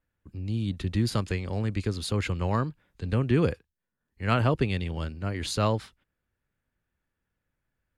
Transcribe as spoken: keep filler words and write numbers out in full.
need to do something only because of social norm, then don't do it. You're not helping anyone, not yourself.